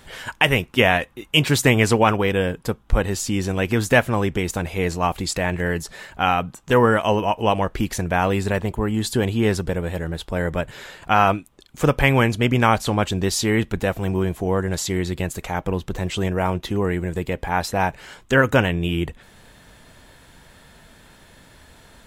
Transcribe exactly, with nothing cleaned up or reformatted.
I think, yeah, interesting is a one way to, to put his season. Like, it was definitely based on his lofty standards. Uh, there were a lot, a lot more peaks and valleys that I think we're used to, and he is a bit of a hit or miss player. But um, for the Penguins, maybe not so much in this series, but definitely moving forward in a series against the Capitals, potentially in round two, or even if they get past that, they're going to need